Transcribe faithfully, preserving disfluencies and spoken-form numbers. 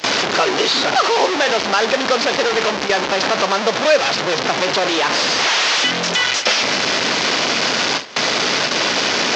Condesa. Oh, menos mal que mi consejero de confianza está tomando pruebas de esta fechoría.